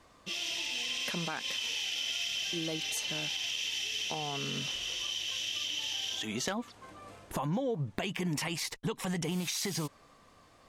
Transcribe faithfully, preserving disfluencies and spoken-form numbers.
Come back later on. Suit yourself. For more bacon taste, look for the Danish sizzle.